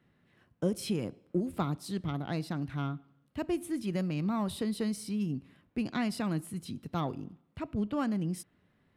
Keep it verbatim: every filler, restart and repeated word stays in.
而且无法自拔地爱上他。他被自己的美貌深深吸引，并爱上了自己的倒影。他不断地凝视